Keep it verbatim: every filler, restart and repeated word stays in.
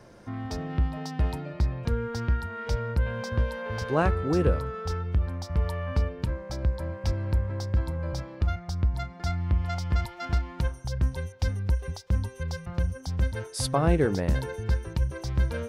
Black Widow. Spider-Man.